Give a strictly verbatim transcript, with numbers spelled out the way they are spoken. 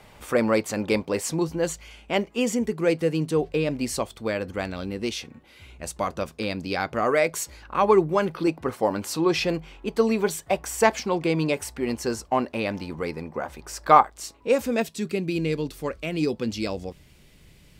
frame rates and gameplay smoothness, and is integrated into A M D software Adrenalin Edition. As part of A M D HyperRX, our one-click performance solution, it delivers exceptional gaming experiences on A M D Radeon graphics cards. A F M F two can be enabled for any OpenGL vocal